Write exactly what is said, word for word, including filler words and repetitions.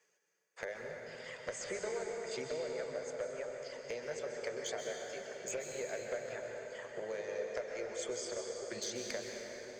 فاهمني؟ بس في دول في دول جنب اسبانيا هي الناس ما بتتكلمش عليها كتير، زي البانيا وسويسرا، بلجيكا،